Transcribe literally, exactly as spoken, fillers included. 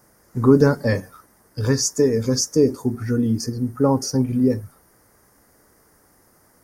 Gaudin R. Restez, restez, troupe jolie, c'est une plante singulière.